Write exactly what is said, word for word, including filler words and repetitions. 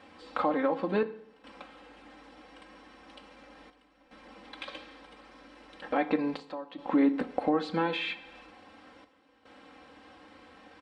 Cut it off a bit. I can start to create the coarse mesh.